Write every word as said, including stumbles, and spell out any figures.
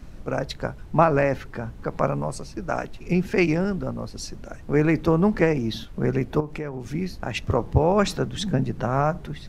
prática maléfica para a nossa cidade, enfeiando a nossa cidade. O eleitor não quer isso. O eleitor quer ouvir as propostas dos candidatos,